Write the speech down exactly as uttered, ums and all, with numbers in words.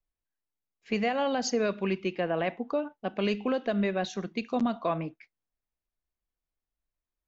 Fidel a la seva política de l'època, la pel·lícula també va sortir com a còmic.